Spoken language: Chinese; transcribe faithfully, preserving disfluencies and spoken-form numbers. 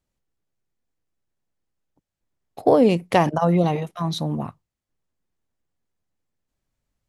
会感到越来越放松吧。